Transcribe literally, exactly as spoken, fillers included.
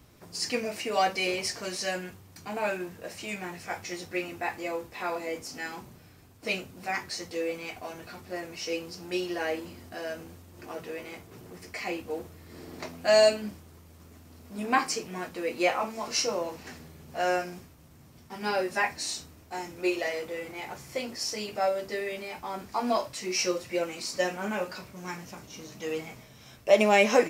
skim a few ideas, because um, I know a few manufacturers are bringing back the old powerheads now. I think Vax are doing it on a couple of their machines. Miele um, are doing it with the cable. Um, Pneumatic might do it yet, I'm not sure. Um, I know Vax and Miele are doing it. I think Sebo are doing it. I'm, I'm not too sure, to be honest. Um, I know a couple of manufacturers are doing it. But anyway, hope